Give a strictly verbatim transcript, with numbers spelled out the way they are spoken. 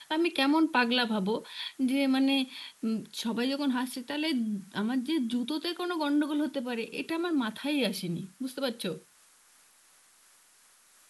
আমি কেমন পাগলা ভাবো যে মানে উম, সবাই যখন হাসছে তাহলে আমার যে জুতোতে কোনো গন্ডগোল হতে পারে এটা আমার মাথায় আসেনি, বুঝতে পারছো?